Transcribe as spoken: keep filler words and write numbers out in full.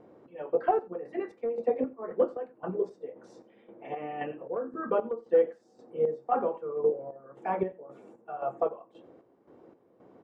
You know, because when it's in its case, taken apart, it looks like a bundle of sticks. And a word for a bundle of sticks is fagotto, or faggot, or uh, fagot.